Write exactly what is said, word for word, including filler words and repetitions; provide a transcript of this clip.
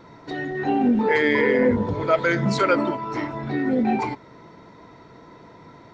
E una benedizione a tutti.